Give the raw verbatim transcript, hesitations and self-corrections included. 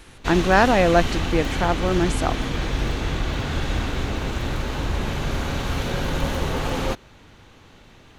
I'm glad I elected to be a traveler myself.